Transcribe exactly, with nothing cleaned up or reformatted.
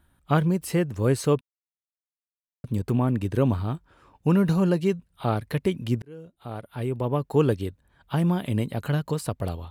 ᱟᱨᱢᱤᱫᱥᱮᱫ voice of ᱧᱩᱛᱩᱢᱟᱱ ᱜᱤᱫᱽᱨᱟᱹ ᱢᱟᱦᱟ ᱩᱱᱩᱰᱷᱟᱹᱣ ᱞᱟᱹᱜᱤᱫ ᱟᱨ ᱠᱟᱹᱴᱤᱡ ᱜᱤᱫᱽᱨᱟᱹ ᱟᱨ ᱟᱭᱳᱼᱵᱟᱵᱟ ᱠᱚ ᱞᱟᱹᱜᱤᱫ ᱟᱭᱢᱟ ᱮᱱᱮᱡ ᱟᱠᱷᱲᱟ ᱠᱚ ᱥᱟᱯᱲᱟᱣᱼᱟ ᱾